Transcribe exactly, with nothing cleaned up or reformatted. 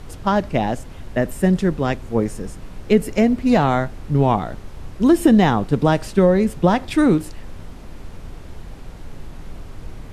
podcast that center Black voices. It's N P R Noir. Listen now to Black Stories, Black Truths,